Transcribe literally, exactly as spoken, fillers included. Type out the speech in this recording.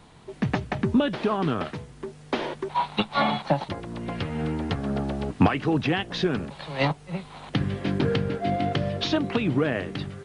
Madonna. Michael Jackson. Simply Red.